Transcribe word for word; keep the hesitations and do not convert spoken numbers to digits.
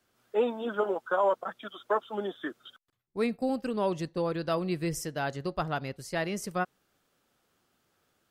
em nível local a partir dos próprios municípios. O encontro no auditório da Universidade do Parlamento Cearense vai